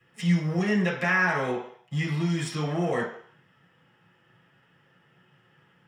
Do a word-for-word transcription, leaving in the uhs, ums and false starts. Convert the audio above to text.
If you win the battle, you lose the war.